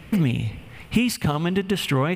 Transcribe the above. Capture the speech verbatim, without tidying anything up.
me. He's coming to destroy